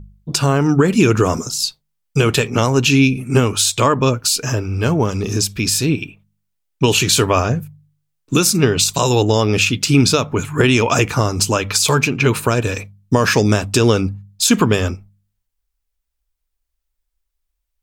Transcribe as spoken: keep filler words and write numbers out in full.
old-time radio dramas. No technology, no Starbucks, and no one is P C. Will she survive? Listeners follow along as she teams up with radio icons like Sergeant Joe Friday, Marshal Matt Dillon, Superman,